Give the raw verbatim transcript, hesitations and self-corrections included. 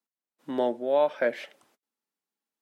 مواهر